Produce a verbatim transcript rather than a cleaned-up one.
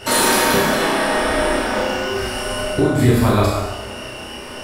Und wir verlassen.